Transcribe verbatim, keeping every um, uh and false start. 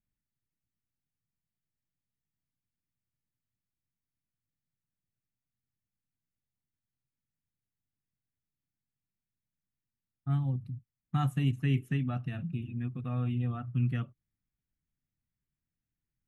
हाँ वो तो, हाँ सही सही सही बात है आपकी, मेरे को तो ये बात सुन के आप।